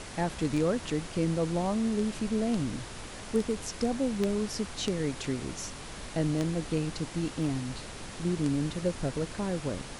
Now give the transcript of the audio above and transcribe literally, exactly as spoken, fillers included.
After the orchard came the long leafy lane, with its double rows of cherry trees, and then the gate at the end, leading into the public highway.